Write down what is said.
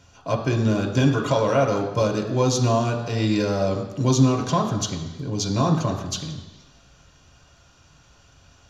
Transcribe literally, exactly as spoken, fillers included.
up in uh, Denver, Colorado, but it was not a uh, was not a conference game. It was a non-conference game.